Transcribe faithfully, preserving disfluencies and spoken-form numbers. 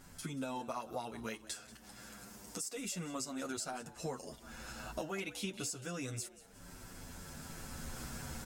we know about while we wait. The station was on the other side of the portal, a way to keep the civilians